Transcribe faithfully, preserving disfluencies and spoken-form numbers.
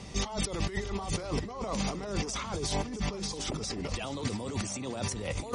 Odds that are bigger than my belly. Moto, America's hottest free-to-play social casino. Download the Moto Casino app today.